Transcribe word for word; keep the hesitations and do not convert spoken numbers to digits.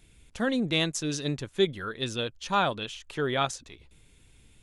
Turning dances into figure is a childish curiosity.